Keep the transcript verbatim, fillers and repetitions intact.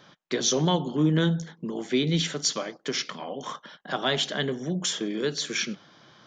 Der sommergrüne, nur wenig verzweigte Strauch erreicht eine Wuchshöhe zwischen